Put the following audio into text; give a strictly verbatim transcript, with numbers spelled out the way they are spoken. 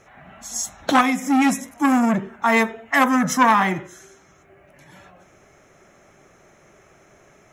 spiciest food I have ever tried.